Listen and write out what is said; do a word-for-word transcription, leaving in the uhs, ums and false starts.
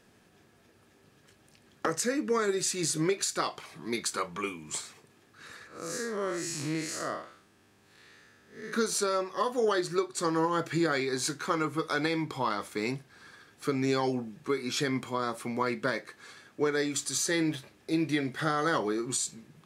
I'll tell you why this is mixed up, mixed up blues. Because um, I've always looked on an I P A as a kind of an empire thing, from the old British Empire from way back, where they used to send Indian Pale Ale. It was